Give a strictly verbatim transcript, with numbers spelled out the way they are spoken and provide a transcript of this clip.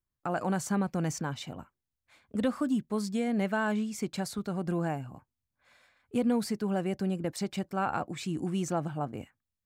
ale ona sama to nesnášela. Kdo chodí pozdě, neváží si času toho druhého. Jednou si tuhle větu někde přečetla a už jí uvízla v hlavě.